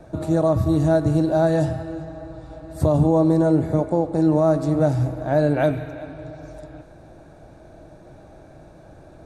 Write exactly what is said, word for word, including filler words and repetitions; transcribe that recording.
ذكر في هذه الآية فهو من الحقوق الواجبة على العبد.